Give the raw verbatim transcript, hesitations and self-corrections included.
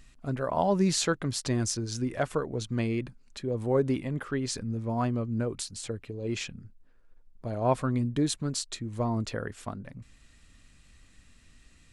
Under all these circumstances, the effort was made to avoid the increase in the volume of notes in circulation by offering inducements to voluntary funding.